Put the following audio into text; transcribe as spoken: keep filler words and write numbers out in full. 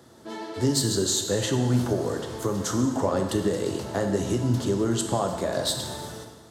This is a special report from True Crime Today and the Hidden Killers podcast.